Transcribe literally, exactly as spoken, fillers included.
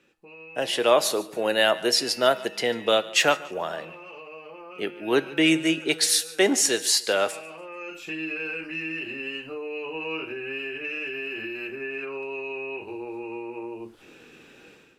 I should also point out this is not the ten buck Chuck wine. It would be the expensive stuff.